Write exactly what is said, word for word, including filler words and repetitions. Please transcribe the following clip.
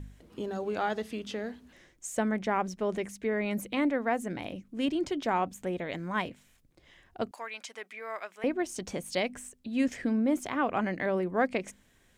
You know, we are the future. Summer jobs build experience and a resume, leading to jobs later in life. According to the Bureau of Labor Statistics, youth who miss out on an early work experience